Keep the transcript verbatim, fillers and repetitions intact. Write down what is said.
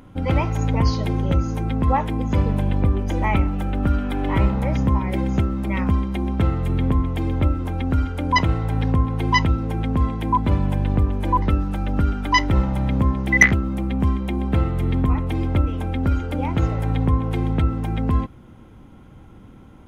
The next question is, what is the meaning with style? Timer starts now. What do you think is the answer?